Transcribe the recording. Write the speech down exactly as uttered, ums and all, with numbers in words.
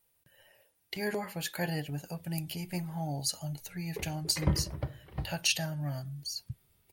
Deardorff was credited with opening gaping holes on three of Johnson's touchdown runs.